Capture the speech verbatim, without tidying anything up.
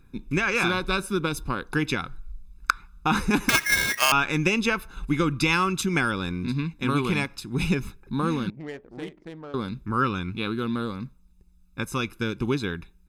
Yeah, yeah. So that, that's the best part. Great job. Uh, and then, Jeff, we go down to Maryland, mm-hmm. and Merlin. we connect with... Merlin. With say, say Merlin. Merlin. Yeah, we go to Merlin. That's like the, the wizard.